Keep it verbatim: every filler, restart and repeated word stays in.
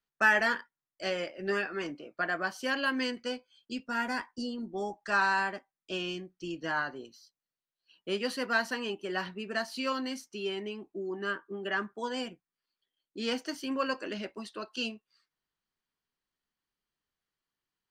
para, eh, nuevamente, para vaciar la mente y para invocar entidades. Ellos se basan en que las vibraciones tienen una, un gran poder. Y este símbolo que les he puesto aquí